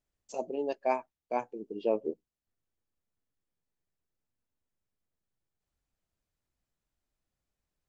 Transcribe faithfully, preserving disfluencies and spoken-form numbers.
Sabrina Car Carpenter, já viu?